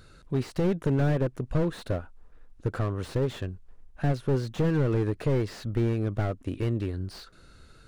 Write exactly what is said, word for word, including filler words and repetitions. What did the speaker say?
We stayed the night at the posta. The conversation, as was generally the case, being about the Indians.